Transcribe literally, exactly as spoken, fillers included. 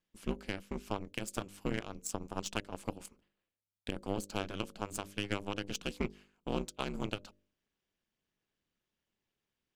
Flughäfen von gestern früh an zum Warnstreik aufgerufen. Der Großteil der Lufthansa-Flieger wurde gestrichen und hundert